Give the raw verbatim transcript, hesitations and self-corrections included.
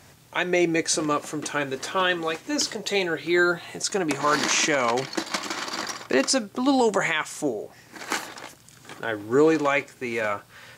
I may mix them up from time to time, like this container here. It's going to be hard to show, but it's a little over half full. I really like the uh,